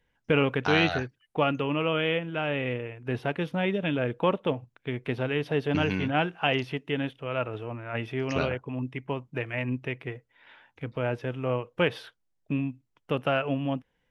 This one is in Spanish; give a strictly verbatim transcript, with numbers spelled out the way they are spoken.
Pero lo que tú Ah, dices, cuando uno lo ve en la de, de Zack Snyder, en la del corto, que, que sale esa escena al ujú, final, ahí sí tienes toda la razón. Ahí sí uno lo ve claro. como un tipo demente que, que puede hacerlo, pues, un total, un montón